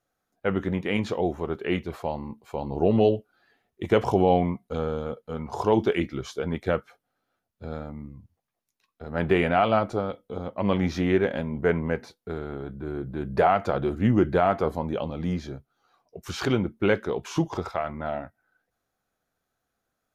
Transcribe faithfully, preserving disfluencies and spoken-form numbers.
heb ik het niet eens over het eten van, van rommel. Ik heb gewoon uh, een grote eetlust. En ik heb um, mijn D N A laten uh, analyseren en ben met uh, de, de data, de ruwe data van die analyse, op verschillende plekken op zoek gegaan naar